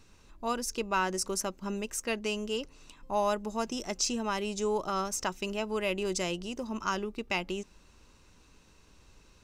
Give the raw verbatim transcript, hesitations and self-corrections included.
और उसके बाद इसको सब हम मिक्स कर देंगे और बहुत ही अच्छी हमारी जो स्टफिंग है वो रेडी हो जाएगी। तो हम आलू की पैटीज़